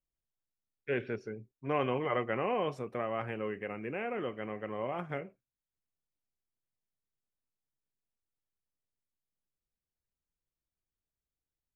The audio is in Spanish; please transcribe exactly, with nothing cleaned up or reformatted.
Sí, sí, sí. No, no, claro que no. O sea, trabajen lo que quieran dinero y lo que no, que no lo bajen.